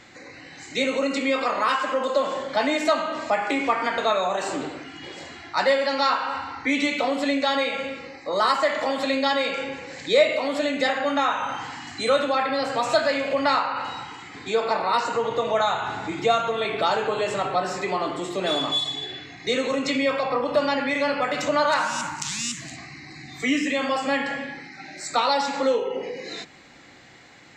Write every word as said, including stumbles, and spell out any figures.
దీని గురించి మీ యొక్క రాష్ట్ర ప్రభుత్వం కనీసం పట్టి పట్టినట్టుగా వ్యవహరిస్తుంది. అదేవిధంగా పీజీ కౌన్సిలింగ్ కానీ, లాసెట్ కౌన్సిలింగ్ కానీ ఏ కౌన్సిలింగ్ జరగకుండా ఈరోజు వాటి మీద స్పష్టత ఇవ్వకుండా ఈ యొక్క రాష్ట్ర ప్రభుత్వం కూడా విద్యార్థుల్ని గాలి కొల్లేసిన పరిస్థితి మనం చూస్తూనే ఉన్నాం. దీని గురించి మీ యొక్క ప్రభుత్వం కానీ మీరు కానీ పట్టించుకున్నారా? ఫీజు రియంబర్స్మెంట్, స్కాలర్షిప్లు